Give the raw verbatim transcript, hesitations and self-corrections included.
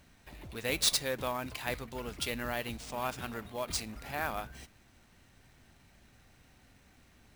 With each turbine capable of generating five hundred watts in power,